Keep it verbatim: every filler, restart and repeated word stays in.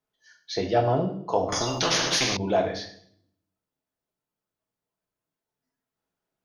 Se llaman conjuntos singulares.